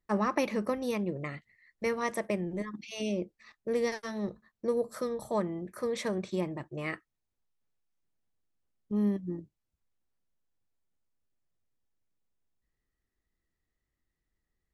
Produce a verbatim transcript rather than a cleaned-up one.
แต่ว่าไปเธอก็เนียนอยู่นะไม่ว่าจะเป็นเรื่องเพศเรื่องลูกครึ่งคนครึ่งเชิงเทียนแบบเนี้ยอืม